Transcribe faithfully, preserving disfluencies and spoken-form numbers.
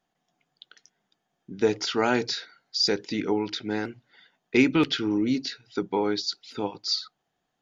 "That's right," said the old man, able to read the boy's thoughts.